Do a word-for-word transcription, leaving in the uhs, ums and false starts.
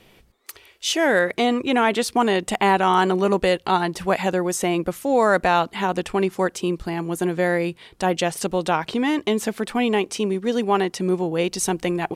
Sure. And, you know, I just wanted to add on a little bit on to what Heather was saying before about how the twenty fourteen plan wasn't a very digestible document. And so for twenty nineteen, we really wanted to move away to something that